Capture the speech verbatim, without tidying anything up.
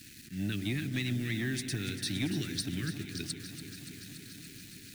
No, you have many more years to, to utilize the market because it's